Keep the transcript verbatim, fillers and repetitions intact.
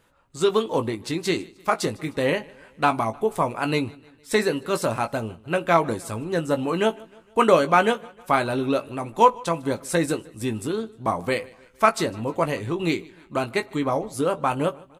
giữ vững ổn định chính trị, phát triển kinh tế, đảm bảo quốc phòng an ninh, xây dựng cơ sở hạ tầng, nâng cao đời sống nhân dân mỗi nước. Quân đội ba nước phải là lực lượng nòng cốt trong việc xây dựng, gìn giữ, bảo vệ, phát triển mối quan hệ hữu nghị, đoàn kết quý báu giữa ba nước.